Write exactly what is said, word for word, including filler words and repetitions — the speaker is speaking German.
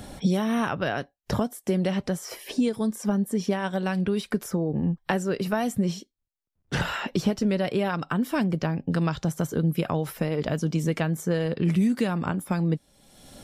Ja, aber trotzdem, der hat das vierundzwanzig Jahre lang durchgezogen. Also ich weiß nicht, ich hätte mir da eher am Anfang Gedanken gemacht, dass das irgendwie auffällt. Also diese ganze Lüge am Anfang mit